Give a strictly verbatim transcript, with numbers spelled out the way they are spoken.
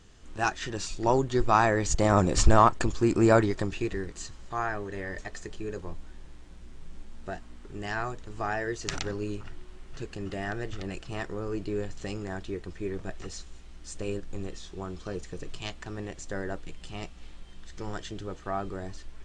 That should have slowed your virus down. It's not completely out of your computer. It's file there, executable. But now the virus is really taken damage, and it can't really do a thing now to your computer, but just stay in its one place, because it can't come in and start up. It can't launch into a progress.